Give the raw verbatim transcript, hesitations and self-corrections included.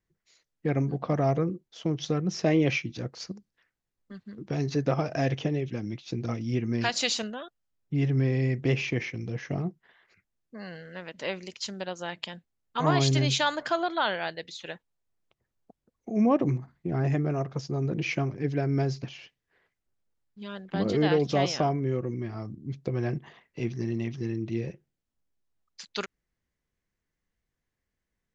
Yarın bu kararın sonuçlarını sen yaşayacaksın. Hı hı. Bence daha erken evlenmek için, daha yirmi Kaç yaşında? yirmi beş yaşında şu an. Hmm, evet, evlilik için biraz erken. Ama işte Aynen. nişanlı kalırlar herhalde bir süre. Umarım. Yani hemen arkasından da nişan evlenmezler. Yani Ama bence de öyle erken olacağı ya. sanmıyorum ya. Muhtemelen evlenin evlenin diye. Tuttur